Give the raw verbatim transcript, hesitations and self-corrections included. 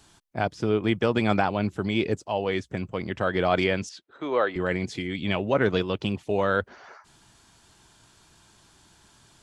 Absolutely. Building on that one, for me, it's always pinpoint your target audience. Who are you writing to? You know, what are they looking for?